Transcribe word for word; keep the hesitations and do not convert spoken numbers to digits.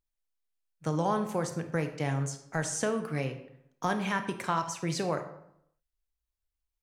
The law enforcement breakdowns are so great, unhappy cops resort